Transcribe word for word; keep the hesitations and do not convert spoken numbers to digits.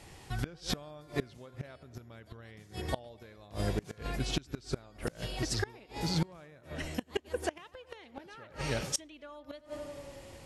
This song is what happens in my brain all day long, every day. It's just this soundtrack. It's this great. Is who, this is who I am. It's a happy thing. Why not? Right. Yeah. Cindy Dole with